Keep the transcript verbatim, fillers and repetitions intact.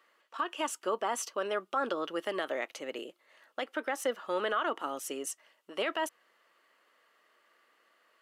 Podcasts go best when they're bundled with another activity, like Progressive home and auto policies. They're best